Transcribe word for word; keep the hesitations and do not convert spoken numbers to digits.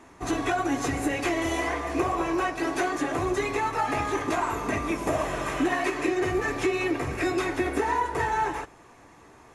잠깐의 신세계 몸을 맡겼던 잘 움직여봐 Make it pop, make it fall 나를 끄는 느낌 그 물결